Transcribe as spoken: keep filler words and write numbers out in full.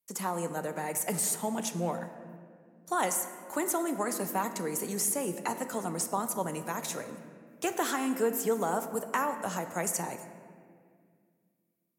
Italian leather bags, and so much more. Plus, Quince only works with factories that use safe, ethical, and responsible manufacturing. Get the high-end goods you'll love without the high price tag.